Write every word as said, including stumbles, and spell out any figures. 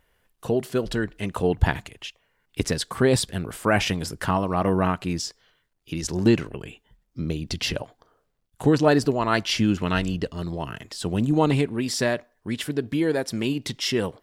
Cold filtered and cold packaged. It's as crisp and refreshing as the Colorado Rockies. It is literally made to chill. Coors Light is the one I choose when I need to unwind. So when you want to hit reset, reach for the beer that's made to chill.